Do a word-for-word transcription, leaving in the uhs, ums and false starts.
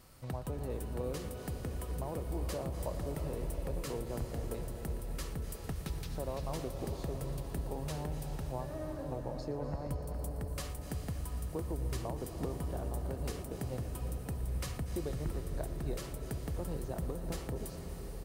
ngoài cơ thể với máu được hút ra khỏi cơ thể với tốc độ dòng ổn định. Sau đó máu được bổ sung O hai hoặc loại bỏ C O hai. Cuối cùng thì máu được bơm trả vào cơ thể bệnh nhân. Khi bệnh nhân được cải thiện, có thể giảm bớt tốc độ